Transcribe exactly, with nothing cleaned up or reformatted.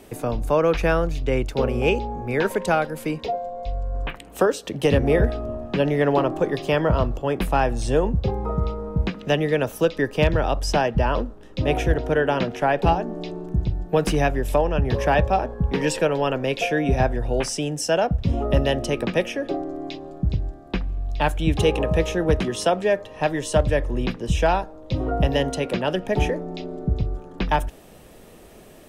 iPhone Photo Challenge Day twenty-eight, Mirror Photography. First, get a mirror. Then you're going to want to put your camera on point five zoom. Then you're going to flip your camera upside down. Make sure to put it on a tripod. Once you have your phone on your tripod, you're just going to want to make sure you have your whole scene set up and then take a picture. After you've taken a picture with your subject, have your subject leave the shot and then take another picture. After